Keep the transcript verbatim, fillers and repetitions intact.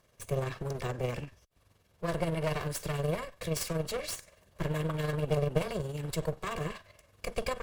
istilah muntaber. Warga negara Australia, Chris Rogers, pernah mengalami belly-belly yang cukup parah ketika